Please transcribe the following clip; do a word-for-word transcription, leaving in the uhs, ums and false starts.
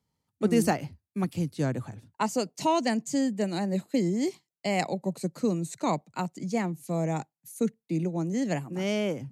Och mm. det är så här, man kan inte göra det själv. Alltså ta den tiden och energi eh, och också kunskap att jämföra fyrtio långivare, Hanna. Nej.